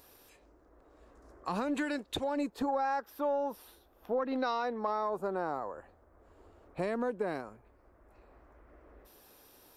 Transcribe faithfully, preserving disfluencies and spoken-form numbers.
one hundred twenty-two axles, forty-nine miles an hour. Hammered down.